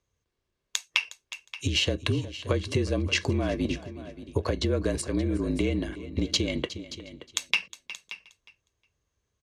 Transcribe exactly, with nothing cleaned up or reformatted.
ishatu wakitezamu kikumi abiri okagibaganisamu emirundi ena nikyenda.